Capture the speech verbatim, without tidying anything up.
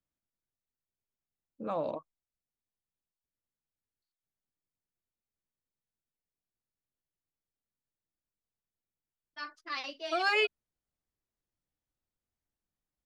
หรอรับใช้เกมเฮ้ย